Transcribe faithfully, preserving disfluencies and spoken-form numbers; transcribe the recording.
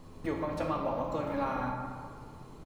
อยู่ๆก็จะมาบอกว่าเกินเวลา